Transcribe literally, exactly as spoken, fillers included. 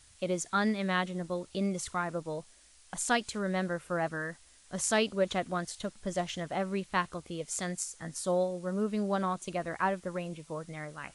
It is unimaginable, indescribable, a sight to remember forever, a sight which at once took possession of every faculty of sense and soul, removing one altogether out of the range of ordinary life.